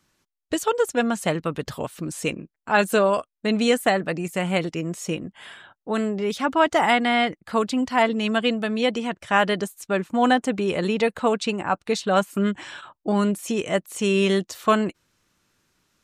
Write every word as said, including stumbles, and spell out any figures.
Besonders wenn wir selber betroffen sind. Also wenn wir selber diese Heldin sind. Und ich habe heute eine Coaching-Teilnehmerin bei mir, die hat gerade das zwölf Monate Be a Leader Coaching abgeschlossen und sie erzählt von